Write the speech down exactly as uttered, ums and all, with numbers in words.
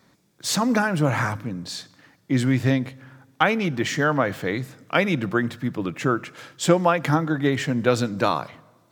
Sometimes what happens is we think, I need to share my faith, I need to bring to people to church so my congregation doesn't die.